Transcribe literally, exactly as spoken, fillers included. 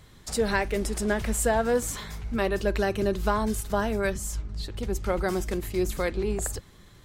To hack into Tanaka's servers, made it look like an advanced virus. Should keep his programmers confused for at least